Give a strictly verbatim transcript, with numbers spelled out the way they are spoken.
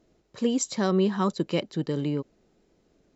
Please tell me how to get to The Leo.